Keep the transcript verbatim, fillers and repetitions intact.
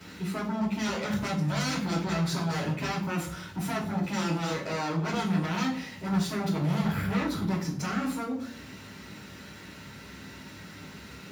De volgende keer echt daadwerkelijk langzaam naar de kerkhof. De volgende keer weer uh, whatever waar. En dan stond er een hele groot gedekte tafel.